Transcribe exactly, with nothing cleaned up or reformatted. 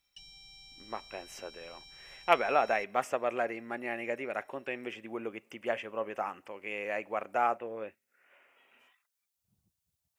Ma pensatelo. Vabbè, allora dai, basta parlare in maniera negativa, racconta invece di quello che ti piace proprio tanto, che hai guardato. e-